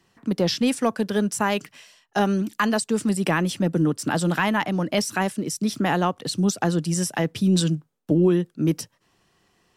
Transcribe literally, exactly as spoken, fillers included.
mit der Schneeflocke drin zeigt, ähm, anders dürfen wir sie gar nicht mehr benutzen. Also ein reiner M und S-Reifen ist nicht mehr erlaubt. Es muss also dieses Alpin-Symbol mit